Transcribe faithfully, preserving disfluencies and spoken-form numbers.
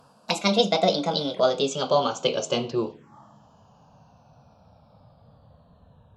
As countries battle income inequality, Singapore must take a stand too.